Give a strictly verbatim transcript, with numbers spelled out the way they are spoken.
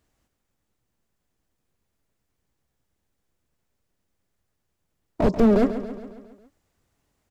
어떤 걸?